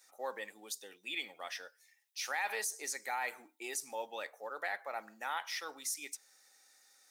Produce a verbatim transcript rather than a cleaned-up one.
Corbin, who was their leading rusher. Travis is a guy who is mobile at quarterback, but I'm not sure we see it.